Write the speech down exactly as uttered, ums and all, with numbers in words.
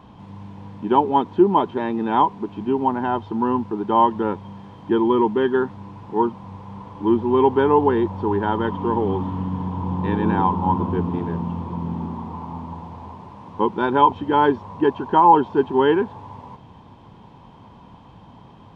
You don't want too much hanging out, but you do want to have some room for the dog to get a little bigger or lose a little bit of weight, so we have extra holes in and out on the fifteen inch. Hope that helps you guys get your collars situated.